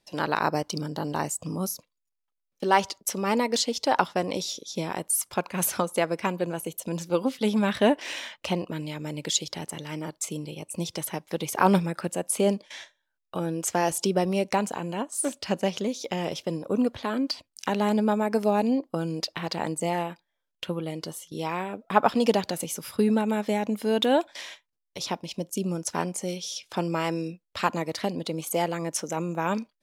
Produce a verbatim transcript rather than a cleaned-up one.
Arbeit, die man dann leisten muss. Vielleicht zu meiner Geschichte, auch wenn ich hier als Podcast-Host ja bekannt bin, was ich zumindest beruflich mache, kennt man ja meine Geschichte als Alleinerziehende jetzt nicht. Deshalb würde ich es auch noch mal kurz erzählen. Und zwar ist die bei mir ganz anders tatsächlich. Ich bin ungeplant alleine Mama geworden und hatte ein sehr turbulentes Jahr. Habe auch nie gedacht, dass ich so früh Mama werden würde. Ich habe mich mit siebenundzwanzig von meinem Partner getrennt, mit dem ich sehr lange zusammen war.